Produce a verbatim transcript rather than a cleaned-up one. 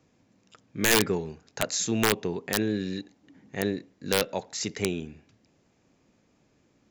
Marigold, Tatsumoto and L'Occitane.